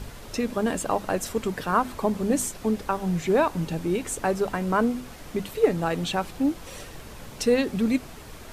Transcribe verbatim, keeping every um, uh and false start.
Till Brönner ist auch als Fotograf, Komponist und Arrangeur unterwegs, also ein Mann mit vielen Leidenschaften. Till, du liebst